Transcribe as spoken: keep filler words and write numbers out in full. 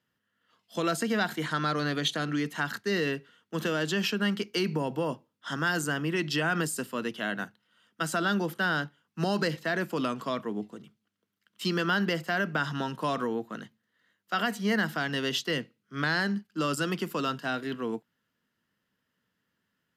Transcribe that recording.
خلاصه که وقتی همه رو نوشتن روی تخته متوجه شدن که ای بابا همه از ضمیر جمع استفاده کردن. مثلا گفتن ما بهتر فلان کار رو بکنیم، تیم من بهتر بهمان کار رو بکنه. فقط یه نفر نوشته من لازمه که فلان تغییر رو بکنم.